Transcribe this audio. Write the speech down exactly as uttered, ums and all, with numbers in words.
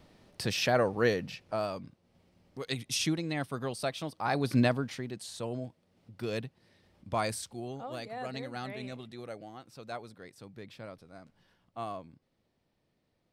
to Shadow Ridge, um, shooting there for girls sectionals, I was never treated so good by a school, oh, like yeah, running around, great. being able to do what I want. So that was great. So big shout out to them. Um,